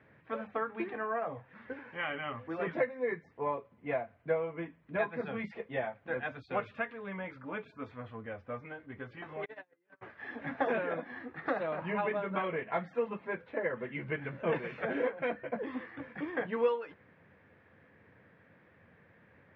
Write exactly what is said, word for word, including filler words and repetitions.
For the third week in a row. Yeah, I know. We so like technically it's, well, yeah. No, but, no, because we, yeah. Episode. Which technically makes Glitch the special guest, doesn't it? Because he's one. Yeah, yeah. So, so you've been demoted. That? I'm still the fifth chair, but you've been demoted. You will...